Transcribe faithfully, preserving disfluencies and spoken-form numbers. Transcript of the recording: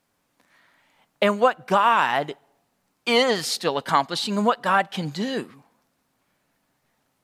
and what God is still accomplishing and what God can do.